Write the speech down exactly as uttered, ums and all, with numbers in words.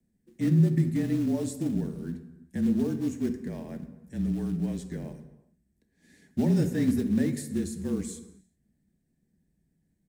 In the beginning was the Word, and the Word was with God, and the Word was God. One of the things that makes this verse